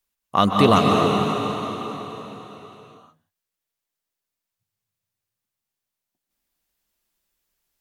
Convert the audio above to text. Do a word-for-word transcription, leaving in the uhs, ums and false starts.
Antilan.